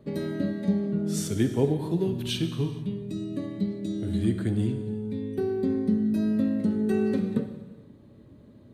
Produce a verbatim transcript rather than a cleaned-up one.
сліпому хлопчику в вікні.